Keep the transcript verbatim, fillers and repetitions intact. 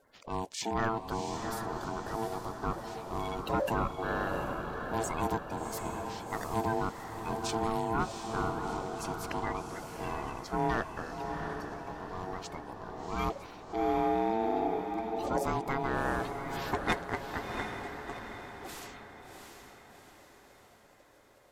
えー、違うと思います。この髪型と、えー、東京、えー、まず江戸って言うんですけど、なんか江戸の、えー、違いを、えー、見せつけられた、そんな、えー、でございましたけどね。えー、ほざいたなぁ。